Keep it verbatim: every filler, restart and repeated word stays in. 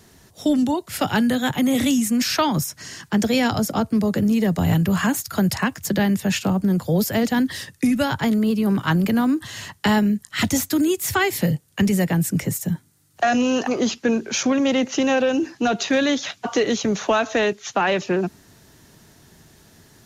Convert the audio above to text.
Humbug, für andere eine Riesenchance. Andrea aus Ottenburg in Niederbayern, du hast Kontakt zu deinen verstorbenen Großeltern über ein Medium angenommen. Ähm, hattest du nie Zweifel an dieser ganzen Kiste? Ähm, ich bin Schulmedizinerin. Natürlich hatte ich im Vorfeld Zweifel.